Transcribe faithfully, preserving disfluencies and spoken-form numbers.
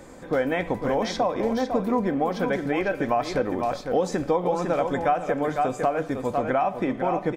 koje je neko prošao ili neko drugi može rekreirati vaše rute. Osim toga, unutar aplikacije možete ostavljati fotografije i poruke